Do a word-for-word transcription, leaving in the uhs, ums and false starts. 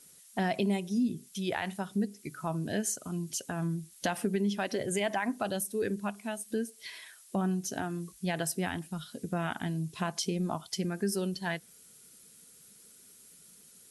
äh, Energie, die einfach mitgekommen ist. Und ähm, dafür bin ich heute sehr dankbar, dass du im Podcast bist. Und ähm, ja, dass wir einfach über ein paar Themen, auch Thema Gesundheit,